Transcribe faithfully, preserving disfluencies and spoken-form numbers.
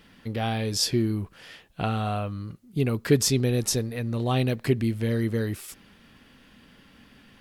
guys who, um, you know, could see minutes, and, and the lineup could be very, very